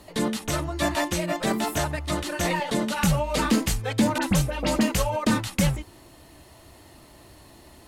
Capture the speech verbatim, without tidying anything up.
Todo el mundo la quiere, pero tú sabes controlar. Ella es jugadora, de corazón demoledora.